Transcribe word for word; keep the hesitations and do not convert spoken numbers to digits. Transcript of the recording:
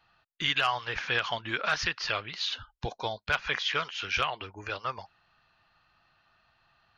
Il a en effet rendu assez de services pour qu'on perfectionne ce genre de gouvernement.